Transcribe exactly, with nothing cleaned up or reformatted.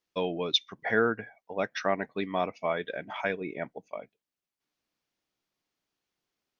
was prepared, electronically modified, and highly amplified.